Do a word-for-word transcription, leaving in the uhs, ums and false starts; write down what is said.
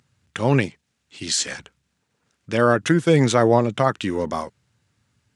"Tony," he said, "there are two things I want to talk to you about."